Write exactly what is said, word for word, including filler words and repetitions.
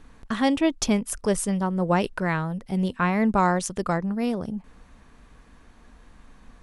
A hundred tints glistened on the white ground and the iron bars of the garden railing.